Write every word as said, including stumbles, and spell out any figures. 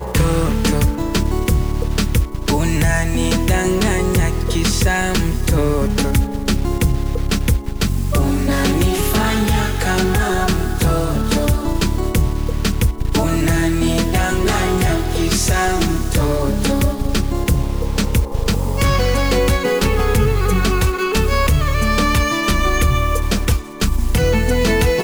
Toto unanidanganya kisa mtoto, unanifanya kama mtoto, unanidanganya kisa mtoto.